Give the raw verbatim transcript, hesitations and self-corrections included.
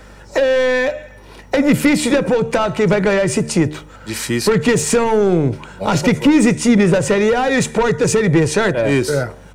É, é difícil de apontar quem vai ganhar esse título. Difícil. Porque são, acho que quinze times da Série A e o Sport da Série B, certo? É. Isso. É.